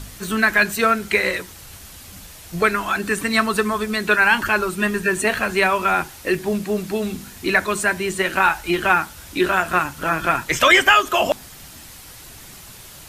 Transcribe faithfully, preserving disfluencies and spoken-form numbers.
Es una canción que, bueno, antes teníamos el Movimiento Naranja, los memes del Cejas, y ahora el pum pum pum, y la cosa dice ra, y ra, y ra, ra, ra, ra. ¡Estoy hasta los cojones!